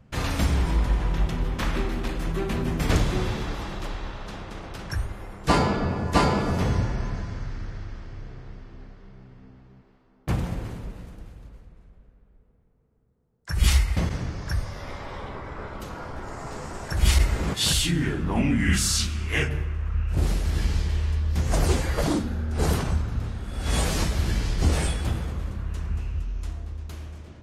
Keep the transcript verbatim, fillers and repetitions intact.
血浓于血。